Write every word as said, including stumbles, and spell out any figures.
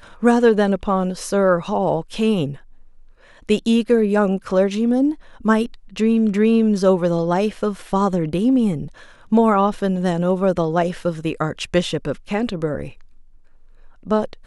rather than upon Sir Hall Caine. The eager young clergyman might dream dreams over the life of Father Damien more often than over the life of the Archbishop of Canterbury. But